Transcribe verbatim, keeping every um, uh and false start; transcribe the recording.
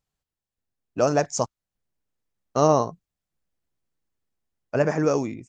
لو انا لعبت صح. اه، لعبه حلوه قوي.